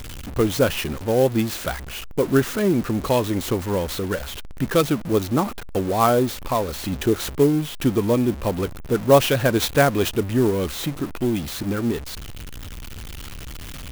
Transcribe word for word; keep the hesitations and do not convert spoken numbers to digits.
possession of all these facts, but refrained from causing Sovarov's arrest, because it was not a wise policy to expose to the London public that Russia had established a bureau of secret police in their midst.